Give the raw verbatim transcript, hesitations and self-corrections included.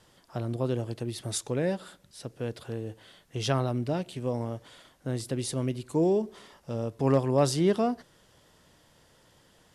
à l'endroit de leur établissement scolaire. Ça peut être les gens lambda qui vont dans les établissements médicaux, pour leurs loisirs.